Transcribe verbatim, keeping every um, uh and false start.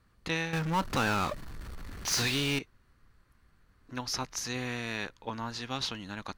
で、またや、次の撮影、同じ場所になるか